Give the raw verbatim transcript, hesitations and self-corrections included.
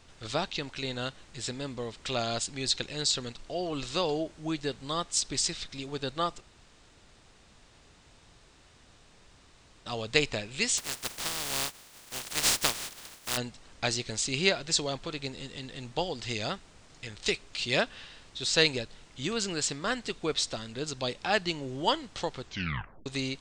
A vacuum cleaner is a member of class musical instrument, although we did not specifically, we did not our data. This is the power of this stuff, and as you can see here, this is why I'm putting in, in, in bold here, in thick here, just saying that using the semantic web standards by adding one property to the